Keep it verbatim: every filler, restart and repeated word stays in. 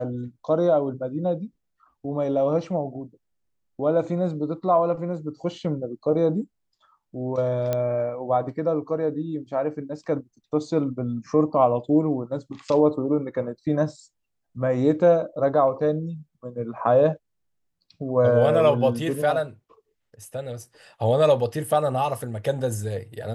القرية أو المدينة دي وما يلاقوهاش موجودة، ولا في ناس بتطلع ولا في ناس بتخش من القرية دي. و- وبعد كده القرية دي مش عارف الناس كانت بتتصل بالشرطة على طول، والناس بتصوت ويقولوا إن كانت في ناس ميتة رجعوا تاني من الحياة. و... طب هو انا لو بطير والدنيا. فعلا، استنى بس، هو انا لو بطير فعلا هعرف المكان ده ازاي يعني؟